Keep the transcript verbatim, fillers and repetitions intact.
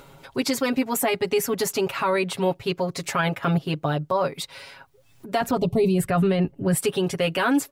Which is when people say, but this will just encourage more people to try and come here by boat. That's what the previous government was sticking to their guns